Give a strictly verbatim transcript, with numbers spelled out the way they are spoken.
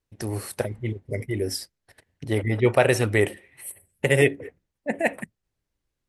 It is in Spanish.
Tú, tranquilos, tranquilos. Llegué yo para resolver.